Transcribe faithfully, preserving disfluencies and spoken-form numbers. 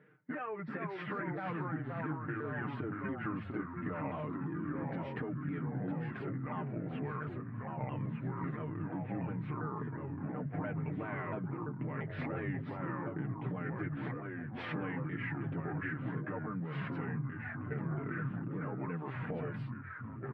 No, it's straight out of the various features that uh, dystopian books and novels where, um, you know, the humans are, you know, bred in the lab, they're like slaves, they're implanted slave issue, devotion to the government, and, uh, you know, whatever false